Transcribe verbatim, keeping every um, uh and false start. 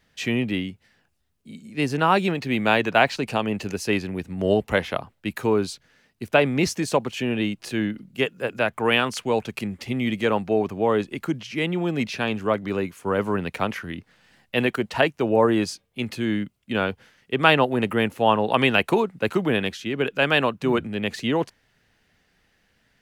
opportunity, there's an argument to be made that they actually come into the season with more pressure, because if they miss this opportunity to get that, that groundswell to continue to get on board with the Warriors, it could genuinely change rugby league forever in the country. And it could take the Warriors into, you know, it may not win a grand final. I mean, they could. They could win it next year, but they may not do it in the next year or two.